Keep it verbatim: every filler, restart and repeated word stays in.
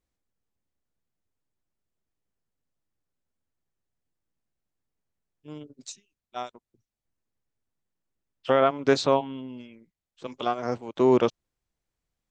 Mm, sí, claro. Realmente son, son planes de futuro,